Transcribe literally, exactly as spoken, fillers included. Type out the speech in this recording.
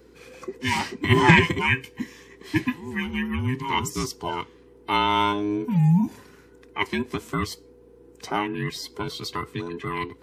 really, really loves this part. Um, I think the first time you're supposed to start feeling dread